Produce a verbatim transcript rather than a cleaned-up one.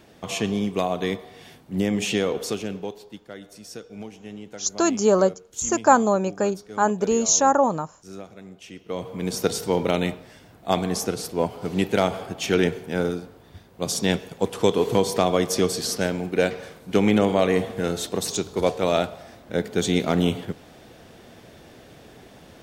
vlády, в němž je obsažen bod týkající se umožnění takzvaných... Что делать с экономикой? Андрей Шаронов. Ze zahraničí pro ministerstvo obrany a ministerstvo vnitra, čili vlastně odchod od toho stávajícího systému, kde dominovali zprostředkovatelé, kteří ani